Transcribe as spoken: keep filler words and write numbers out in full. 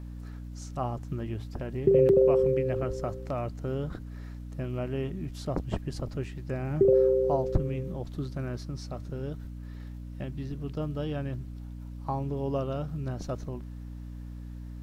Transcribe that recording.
saatında göstərir. İndi baxın bir nəfər satdı artıq. Deməli üç yüz altmış bir Satoshi'dən altı min otuz dənəsini satıb. Yəni bizi buradan da yəni anlıq olaraq nə satıldı?